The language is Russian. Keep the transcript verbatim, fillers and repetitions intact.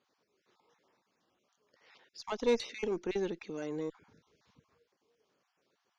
смотреть фильм призраки войны.